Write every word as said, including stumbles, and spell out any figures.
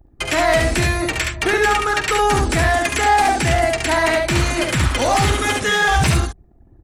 Film तू कैसे देखेगी?